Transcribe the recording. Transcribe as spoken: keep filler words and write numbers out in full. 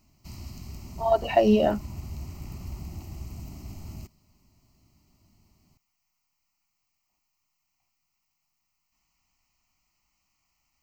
اه دي حقيقة.